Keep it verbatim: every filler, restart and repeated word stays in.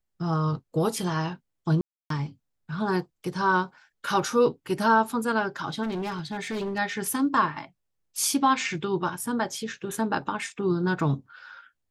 呃裹起来，然后呢给它烤出，给它放在了烤箱里面，好像是应该是三百七八十度吧，三百七十度、三百八十度的那种